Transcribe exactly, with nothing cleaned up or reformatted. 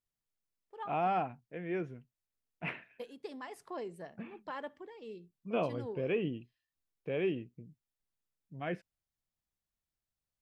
Pronto. Ah, é mesmo. E tem mais coisa. Não para por aí. Não, mas Continua. peraí, peraí. Mais